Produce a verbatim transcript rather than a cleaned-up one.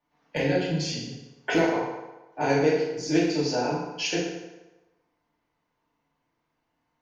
Elle a une fille, Klára, avec Svētozár Švec.